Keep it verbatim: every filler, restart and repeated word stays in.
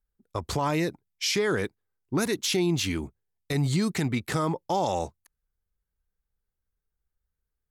Apply it, share it, let it change you, and you can become all